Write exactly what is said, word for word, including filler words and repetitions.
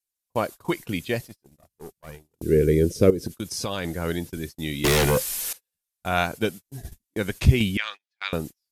quite quickly jettisoned, I thought, by England, really. And so it's a good sign going into this new year that uh, that you know, the key young talents